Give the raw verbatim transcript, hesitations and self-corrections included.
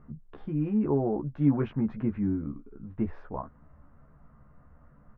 key, or do you wish me to give you this one?